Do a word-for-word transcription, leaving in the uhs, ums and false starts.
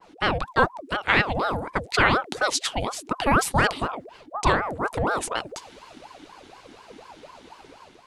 And up the avenue of giant peach trees, the purse led him, down with amazement.